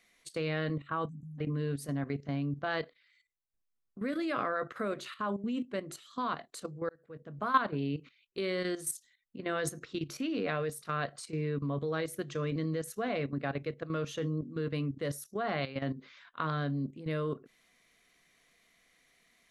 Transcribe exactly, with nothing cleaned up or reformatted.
understand how the body moves and everything. But really our approach, how we've been taught to work with the body is, you know, as a P T, I was taught to mobilize the joint in this way. We got to get the motion moving this way. And, um, you know,